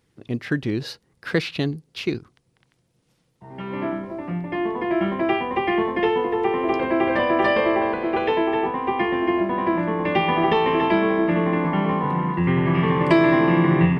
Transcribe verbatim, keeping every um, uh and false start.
introduce Christian Chu.